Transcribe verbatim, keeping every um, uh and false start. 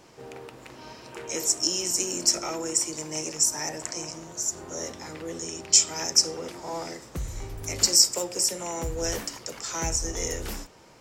It's easy to always see the negative side of things, but I really try to work hard at just focusing on what the positive